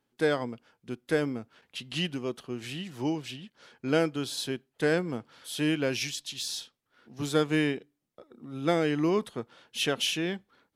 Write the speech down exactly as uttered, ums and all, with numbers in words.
termes, de thèmes qui guident votre vie, vos vies. L'un de ces thèmes, c'est la justice. Vous avez l'un et l'autre cherché